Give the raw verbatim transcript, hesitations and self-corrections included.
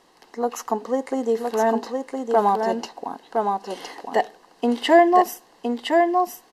It looks completely different, looks completely different from authentic one. From authentic one. The internals, the internals